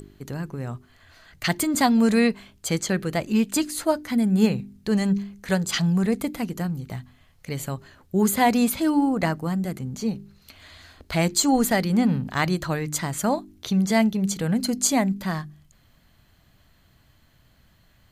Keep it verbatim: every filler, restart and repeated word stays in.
기도 하고요. 같은 작물을 제철보다 일찍 수확하는 일 또는 그런 작물을 뜻하기도 합니다. 그래서 오사리 새우라고 한다든지 배추 오사리는 알이 덜 차서 김장김치로는 좋지 않다.